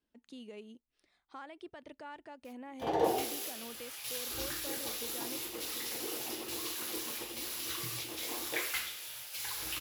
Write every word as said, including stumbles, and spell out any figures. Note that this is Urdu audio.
کی گئی۔ حالانکہ پترکار کا کہنا ہے کہ ای ڈی کا نوٹس ایئرپورٹ پر روکے جانے